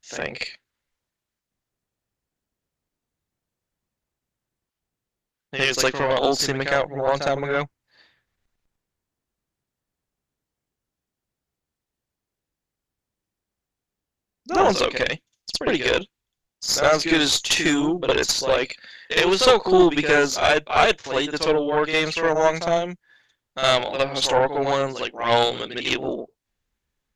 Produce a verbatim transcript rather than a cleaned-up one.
think. Maybe it's like from an old Steam account from a long time ago. That one's okay. It's pretty good. It's not as good as two, but it's like, it was so cool because I I had played the Total War games for a long time. Um, all the historical ones like Rome and medieval